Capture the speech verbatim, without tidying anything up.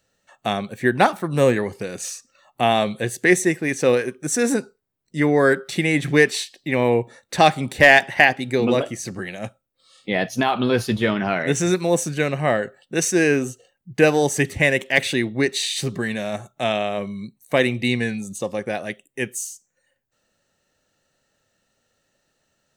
Um, if you're not familiar with this, um, it's basically, so it, this isn't your teenage witch, you know, talking cat, happy-go-lucky Mel- Sabrina. Yeah, it's not Melissa Joan Hart. This isn't Melissa Joan Hart. This is devil, satanic, actually witch Sabrina, um, fighting demons and stuff like that. Like, it's...